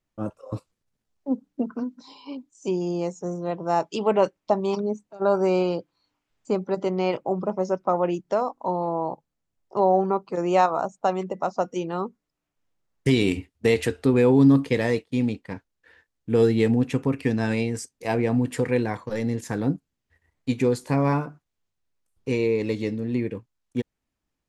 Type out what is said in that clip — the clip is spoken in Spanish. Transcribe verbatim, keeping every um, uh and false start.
Pato. Sí, eso es verdad. Y bueno, también está lo de siempre tener un profesor favorito o, o uno que odiabas. También te pasó a ti, ¿no? Sí, de hecho tuve uno que era de química. Lo odié mucho porque una vez había mucho relajo en el salón y yo estaba eh, leyendo un libro.